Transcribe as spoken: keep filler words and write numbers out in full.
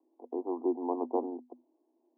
Es un ritmo no tan